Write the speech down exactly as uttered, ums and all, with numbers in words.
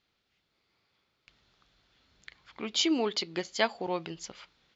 включи мультик в гостях у робинсов